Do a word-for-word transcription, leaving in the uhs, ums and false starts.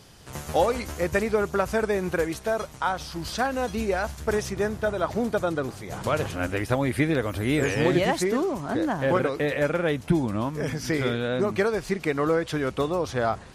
Hoy he tenido el placer de entrevistar a Susana Díaz, presidenta de la Junta de Andalucía. Bueno, es una entrevista muy difícil de conseguir. Es ¿eh? muy difícil. tú, anda. Eh, bueno, Herrera y tú, ¿no? Sí. No, quiero decir que no lo he hecho yo todo, o sea,